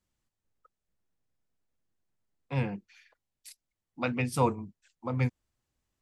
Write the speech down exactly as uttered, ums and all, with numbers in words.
เออมันเป็นโซนมันเป็น